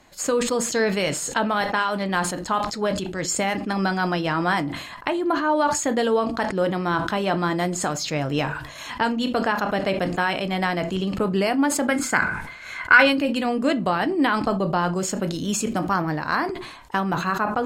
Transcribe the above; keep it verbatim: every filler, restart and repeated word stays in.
social service, ang mga tao na nasa top twenty percent ng mga mayaman ay humahawak sa dalawang katlo ng mga kayamanan sa Australia. Ang di pagkakapantay-pantay ay nananatiling problema sa bansa. Ayon kay Ginoong Goodbun na ang pagbabago sa pag-iisip ng pamahalaan ang makakapag